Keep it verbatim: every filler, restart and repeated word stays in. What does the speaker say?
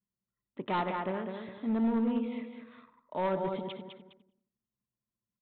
the characters in the movies or the situation.